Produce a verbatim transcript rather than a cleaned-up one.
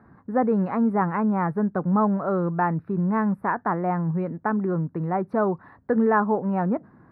Gia đình anh Giàng A Nhà dân tộc Mông ở bản Phìn Ngang, xã Tà Lèng, huyện Tam Đường, tỉnh Lai Châu, từng là hộ nghèo nhất